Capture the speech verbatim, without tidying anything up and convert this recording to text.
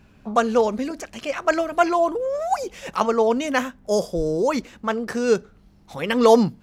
บอลโลนไม่รู้จักได้ไงอับบอลโลนอับบอลโลนอุ้ยอับบอลโลนเนี่ยนะโอ้โหมันคือหอยนางรม